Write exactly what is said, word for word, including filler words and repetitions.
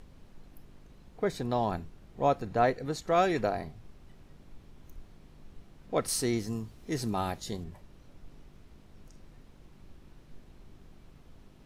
Question nine. Write the date of Australia Day. What season is March in?